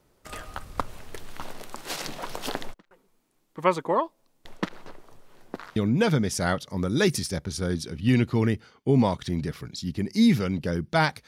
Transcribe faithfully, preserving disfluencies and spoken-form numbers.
Professor Quirrell? You'll never miss out on the latest episodes of Unicorny or Marketing Difference. You can even go back